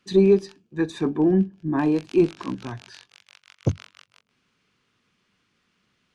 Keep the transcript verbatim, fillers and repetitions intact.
Tried wurdt ferbûn mei it ierdkontakt.